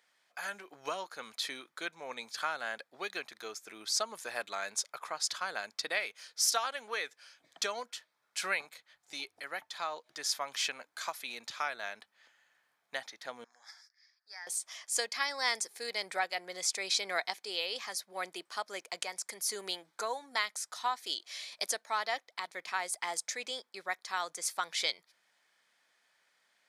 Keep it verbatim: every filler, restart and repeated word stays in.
And welcome to Good Morning Thailand. We're going to go through some of the headlines across Thailand today, starting with don't drink the erectile dysfunction coffee in Thailand. Natty, tell me more. Yes. So Thailand's Food and Drug Administration, or F D A, has warned the public against consuming Go Max coffee. It's a product advertised as treating erectile dysfunction.